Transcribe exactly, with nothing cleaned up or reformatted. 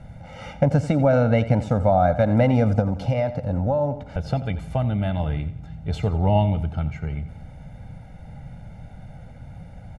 and to see whether they can survive. And many of them can't and won't. That something fundamentally is sort of wrong with the country.